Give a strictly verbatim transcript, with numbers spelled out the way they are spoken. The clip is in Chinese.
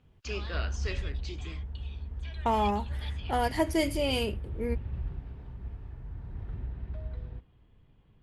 这个岁数之间。哦，呃，他最近嗯